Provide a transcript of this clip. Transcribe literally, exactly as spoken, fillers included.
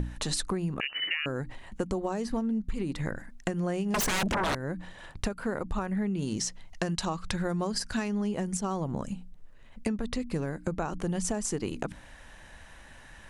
to scream her that the wise woman pitied her, and laying aside the prayer, took her upon her knees and talked to her most kindly and solemnly, in particular about the necessity of